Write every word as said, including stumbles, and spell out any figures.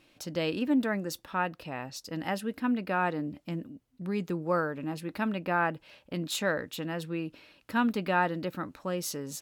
today, even during this podcast, and as we come to God and, and read the Word, and as we come to God in church, and as we come to God in different places,